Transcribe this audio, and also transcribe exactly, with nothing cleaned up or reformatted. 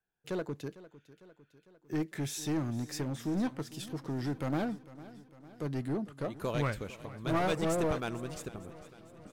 à côté, et que c'est un excellent souvenir parce qu'il se trouve que le jeu est pas mal, pas dégueu en tout cas. Il est correct, ouais. Ouais, je crois. On m'a ouais, dit que c'était ouais, pas mal, on m'a dit que c'était pas mal.